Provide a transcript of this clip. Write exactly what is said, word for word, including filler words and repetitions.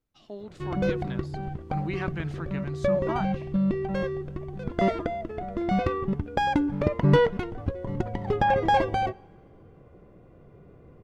hold forgiveness when we have been forgiven so much?